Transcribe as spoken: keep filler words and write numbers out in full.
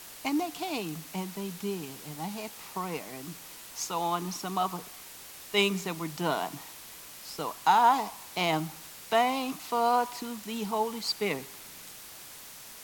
And they came, and they did, and I had prayer and so on, and some other things that were done. So I am thankful to the Holy Spirit